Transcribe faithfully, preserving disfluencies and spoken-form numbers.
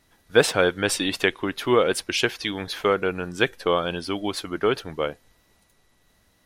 Weshalb messe ich der Kultur als beschäftigungsfördernden Sektor eine so große Bedeutung bei?